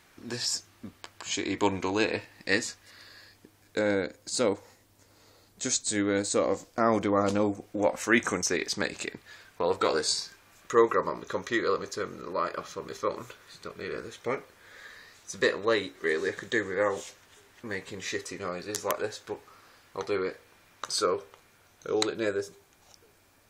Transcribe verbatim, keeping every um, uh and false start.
this shitty bundle here is. Uh, so, just to uh, sort of, how do I know what frequency it's making? Well, I've got this program on my computer. Let me turn the light off on my phone. Just don't need it at this point. It's a bit late, really. I could do without making shitty noises like this, but I'll do it. So, I hold it near this